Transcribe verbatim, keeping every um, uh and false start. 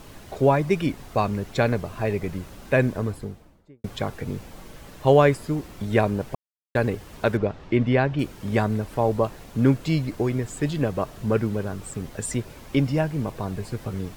ꯈ꯭ꯋꯥꯏꯗꯒꯤ ꯄꯥꯝꯅ ꯆꯥꯅꯕ ꯍꯥꯏꯔꯒꯗꯤ ꯇꯟ ꯑꯃꯁꯨꯡ ꯆꯦꯡ ꯆꯥꯛꯀꯅꯤ꯫ ꯍꯋꯥꯏꯁꯨ ꯌꯥꯝꯅ ꯄꯥꯝꯅ ꯆꯥꯅꯩ, ꯑꯗꯨꯒ ꯏꯟꯗꯤꯌꯥꯒꯤ ꯌꯥꯝꯅ ꯐꯥꯎꯕ ꯅꯨꯡꯇꯤꯒꯤ ꯑꯣꯏꯅ ꯁꯤꯖꯤꯟꯅꯕ ꯃꯔꯨ ꯃꯔꯥꯡꯁꯤꯡ ꯑꯁꯤ ꯏꯟꯗꯤꯌꯥꯒꯤ ꯃꯄꯥꯟꯗꯁꯨ ꯐꯪꯏ꯫